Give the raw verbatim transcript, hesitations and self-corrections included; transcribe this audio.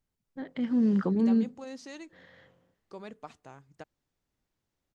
Es un, como Y un, también puede ser comer pasta.